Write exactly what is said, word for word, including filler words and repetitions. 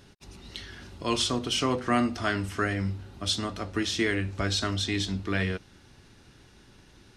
Also, the short runtime frame was not appreciated by some seasoned players.